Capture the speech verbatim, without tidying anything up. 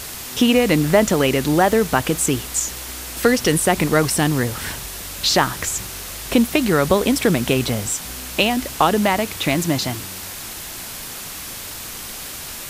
Heated and ventilated leather bucket seats. First and second row sunroof. Shocks. Configurable instrument gauges. And automatic transmission.